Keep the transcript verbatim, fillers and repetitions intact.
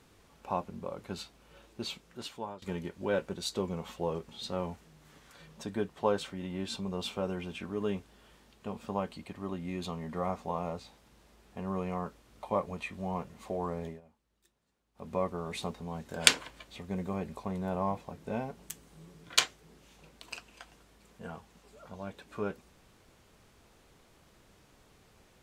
popping bug, because this this fly is going to get wet, but it's still going to float. So it's a good place for you to use some of those feathers that you really don't feel like you could really use on your dry flies, and really aren't quite what you want for a a bugger or something like that. So we're going to go ahead and clean that off like that. Now, I like to put